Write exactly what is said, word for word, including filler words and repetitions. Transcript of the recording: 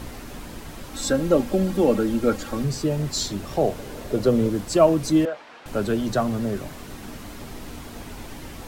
神的工作的一个承先启后的这么一个交接的这一章的内容。